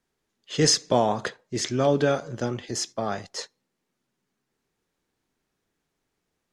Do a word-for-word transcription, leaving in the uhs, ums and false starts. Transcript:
His bark is louder than his bite.